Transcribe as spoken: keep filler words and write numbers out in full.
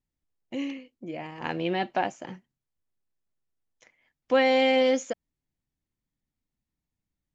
Ya, a mí me pasa. Pues